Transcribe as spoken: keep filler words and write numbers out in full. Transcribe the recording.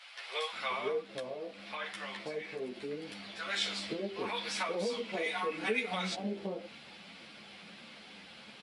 Low carb, low carb, high protein, high protein. Delicious. Delicious. I hope this helps some. Any questions?